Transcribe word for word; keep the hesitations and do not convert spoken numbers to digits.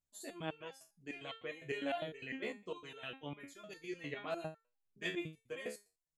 semanas de la, de la, del evento de la convención de Disney llamada D veintitrés,